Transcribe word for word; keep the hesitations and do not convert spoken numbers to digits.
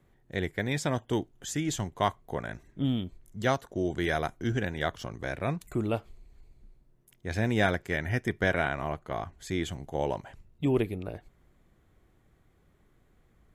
Eli niin sanottu season kakkonen mm. jatkuu vielä yhden jakson verran. Kyllä. Ja sen jälkeen heti perään alkaa season kolme. Juurikin näin.